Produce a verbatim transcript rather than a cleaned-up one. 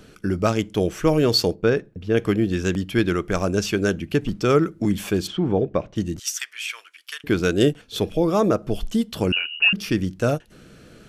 Le baryton Florian Sampey, bien connu des habitués de l'Opéra national du Capitole, où il fait souvent partie des distributions depuis quelques années, son programme a pour titre la Dolce Vita.